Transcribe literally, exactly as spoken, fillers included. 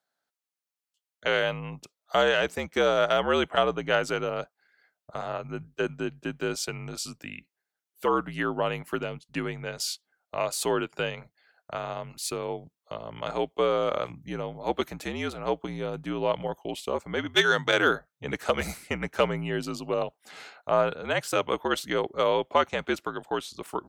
And I, I think uh, I'm really proud of the guys that uh, uh, that, that, that did this, and this is the third year running for them doing this uh, sort of thing. Um, so um, I hope uh, you know, hope it continues, and hope we uh, do a lot more cool stuff, and maybe bigger and better in the coming in the coming years as well. Uh, next up, of course, you know, uh, PodCamp Pittsburgh, of course, is the fir-